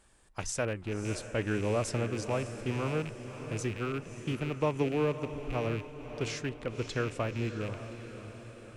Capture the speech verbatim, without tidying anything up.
"I said I'd give this beggar the lesson of his life," he murmured, as he heard, even above the whir of the propeller, the shriek of the terrified Negro.